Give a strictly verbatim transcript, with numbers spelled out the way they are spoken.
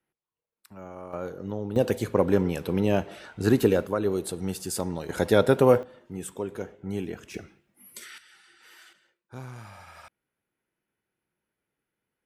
Но у меня таких проблем нет. У меня зрители отваливаются вместе со мной. Хотя от этого нисколько не легче.